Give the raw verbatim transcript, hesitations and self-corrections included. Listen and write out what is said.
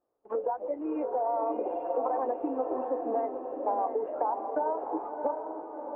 Наблюдатели по време на филмното след ушкаста